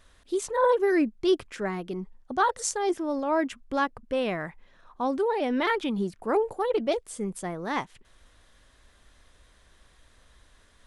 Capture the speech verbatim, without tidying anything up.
He's not a very big dragon, about the size of a large black bear, although I imagine he's grown quite a bit since I left.